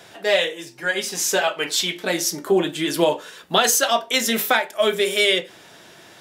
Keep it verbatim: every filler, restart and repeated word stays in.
There is Grace's setup when she plays some Call of Duty as well. My setup is in fact over here.